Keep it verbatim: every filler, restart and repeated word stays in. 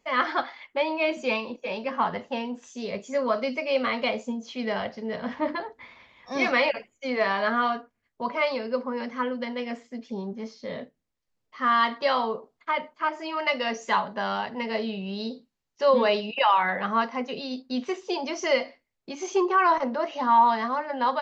啊，那应该选选一个好的天气。其实我对这个也蛮感兴趣的，真的，因为嗯蛮有趣的。然后我看有一个朋友他录的那个视频，就是他钓他他是用那个小的那个鱼作嗯，为鱼饵，然后他就一一次性就是一次性钓了很多条，然后呢，老板